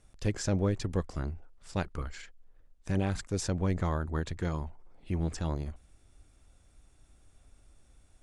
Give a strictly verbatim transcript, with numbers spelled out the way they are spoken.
Take subway to Brooklyn, Flatbush. Then ask the subway guard where to go. He will tell you.